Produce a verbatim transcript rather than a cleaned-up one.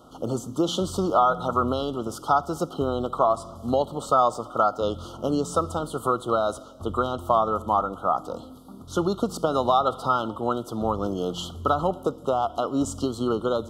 and his additions to the art have remained, with his katas appearing across multiple styles of karate, and he is sometimes referred to as the grandfather of modern karate. So we could spend a lot of time going into more lineage, but I hope that that at least gives you a good idea